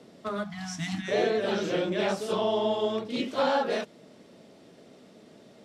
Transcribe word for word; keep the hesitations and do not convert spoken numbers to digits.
C'était un jeune garçon qui traverse